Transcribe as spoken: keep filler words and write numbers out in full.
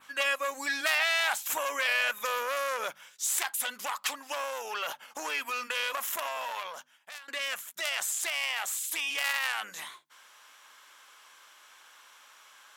never will last forever. Sex and rock and roll, we will never fall. And if this is the end,